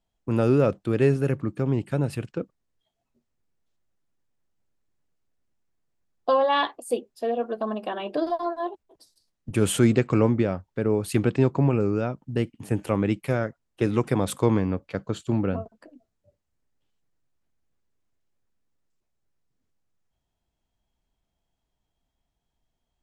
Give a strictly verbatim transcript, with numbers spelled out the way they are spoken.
Una duda, tú eres de República Dominicana, ¿cierto? Hola, sí, soy de República Dominicana. ¿Y tú de dónde eres? Yo soy de Colombia, pero siempre he tenido como la duda de Centroamérica, ¿qué es lo que más comen o qué acostumbran? Ok.